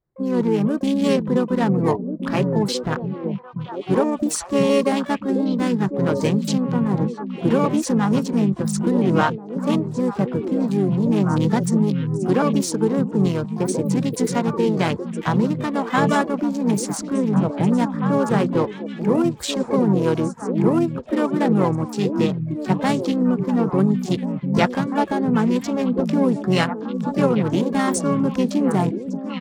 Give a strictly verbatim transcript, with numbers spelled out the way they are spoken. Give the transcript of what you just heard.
による エムビーエー プログラムを開講した。グロービス経営大学院大学の前身となるグロービスマネジメントスクールはせんきゅうひゃくきゅうじゅうにねんにがつにグロービスグループによって設立されて以来、アメリカのハーバードビジネススクールの翻訳教材と教育手法による教育プログラムを用いて、社会人向けの土日、夜間型のマネジメント教育や企業のリーダー層向け人材、